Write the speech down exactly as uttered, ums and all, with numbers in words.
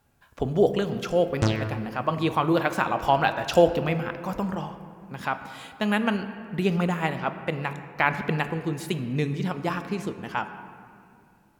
ผมบวกเรื่องของโชคไปหน่อยแล้วกันนะครับบางทีความรู้กับทักษะเราพร้อมแหละแต่โชคยังไม่มาก็ต้องรอนะครับดังนั้นมันเลี่ยงไม่ได้นะครับเป็นนักการที่เป็นนักลงทุนสิ่งหนึ่งที่ทำยากที่สุดนะครับ